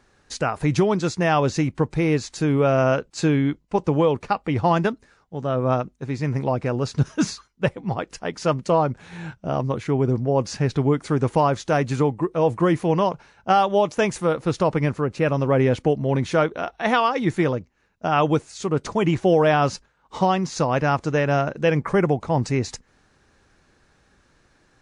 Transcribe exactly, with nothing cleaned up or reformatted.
stuff. He joins us now as he prepares to uh, to put the World Cup behind him. Although, uh, if he's anything like our listeners, that might take some time. Uh, I'm not sure whether Wads has to work through the five stages or, of grief or not. Uh, Wads, thanks for, for stopping in for a chat on the Radio Sport Morning Show. Uh, how are you feeling uh, with sort of twenty-four hours hindsight after that uh, that incredible contest?